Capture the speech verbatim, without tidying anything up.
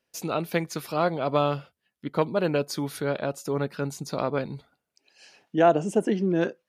anfängt zu fragen, aber wie kommt man denn dazu, für Ärzte ohne Grenzen zu arbeiten? Ja, das ist tatsächlich eine